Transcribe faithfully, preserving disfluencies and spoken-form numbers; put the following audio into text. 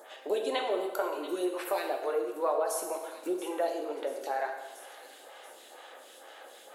gojina mo kan goy fala bore wi wa wasibo nudinda irun dantara